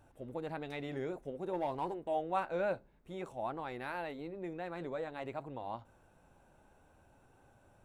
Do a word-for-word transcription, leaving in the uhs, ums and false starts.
ผมควรจะทำยังไงดีหรือผมควรจะบอกน้องตรงๆว่าเออพี่ขอหน่อยนะอะไรอย่างนี้นิดนึงได้ไหมหรือว่ายังไงดีครับคุณหมอ